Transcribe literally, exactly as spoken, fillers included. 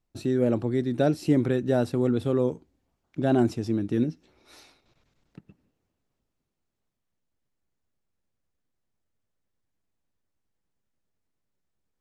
si duela un poquito y tal, siempre ya se vuelve solo ganancia, ¿sí me entiendes?